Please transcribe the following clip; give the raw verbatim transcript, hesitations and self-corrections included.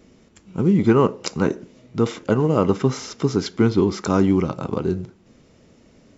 I mean you cannot like the I know lah the first first experience will scar you lah but then